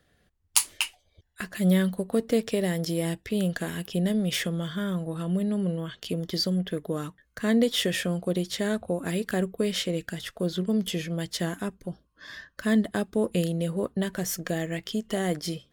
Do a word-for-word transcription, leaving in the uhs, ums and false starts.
Akanyankokotwe k'erangi ya pinka akiine amaisho mahango hamwe n'omunwa kimukize omutwe gwako kandi ekishoshonkore kyako ahi karikweshereka kikozirwe omu kijuma kya apo kandi apo eineho n'akasigarira k'itaagi.